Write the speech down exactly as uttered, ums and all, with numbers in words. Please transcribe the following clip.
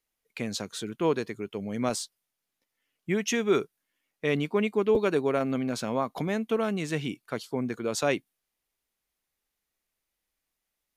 検索すると出てくると思います。YouTube、えー、ニコニコ動画でご覧の皆さんはコメント欄にぜひ書き込んでください。